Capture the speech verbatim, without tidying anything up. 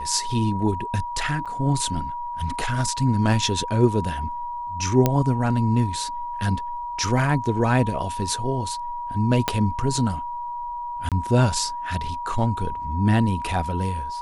he would attack horsemen and, casting the meshes over them, draw the running noose and drag the rider off his horse and make him prisoner. And thus had he conquered many cavaliers.